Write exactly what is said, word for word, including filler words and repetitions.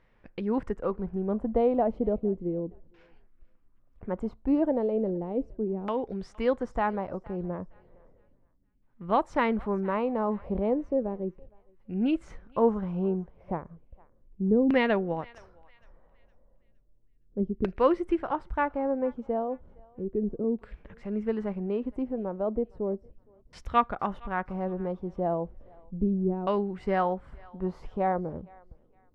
Je hoeft het ook met niemand te delen als je dat niet wilt. Maar het is puur en alleen een lijst voor jou om stil te staan bij, oké, okay, maar wat zijn voor mij nou grenzen waar ik niet overheen ga? No matter what. Want je kunt positieve afspraken hebben met jezelf. En je kunt ook, nou, ik zou niet willen zeggen negatieve, maar wel dit soort strakke afspraken hebben met jezelf. Die jou zelf beschermen.